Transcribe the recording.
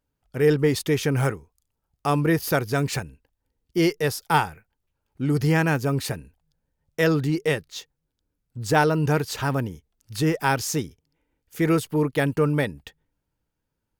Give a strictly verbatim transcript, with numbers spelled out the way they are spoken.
railway स्टेसनहरू Amritsar junction, ASR, Ludhiana junction, LDH, Jalandhar छावनी, JRC, Firozpur cantonment,